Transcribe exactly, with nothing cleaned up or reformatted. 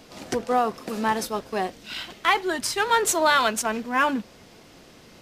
We're broke. We might as well quit. I blew two months' allowance on ground